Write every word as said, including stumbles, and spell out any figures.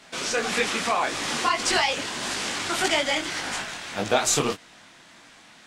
seven fifty-five. five two eight. Off we go then. And that sort of